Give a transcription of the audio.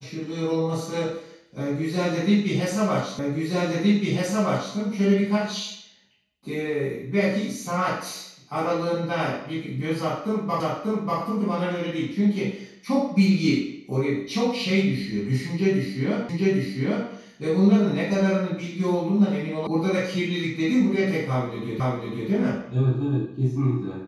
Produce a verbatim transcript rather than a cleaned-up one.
taşıyor olması e, güzel dediğim bir hesap açtım. Güzel dediğim bir hesap açtım. Şöyle birkaç e, belki saat aralığında bir göz attım, baktım, baktım ki bana öyle değil. Çünkü çok bilgi, oraya çok şey düşüyor, düşünce düşüyor, düşünce düşüyor ve bunların ne kadarının bilgi olduğundan emin olun. Burada da kirlilik dediğim buraya tekabül ediyor, tekabül ediyor değil mi? Evet, evet, kesinlikle.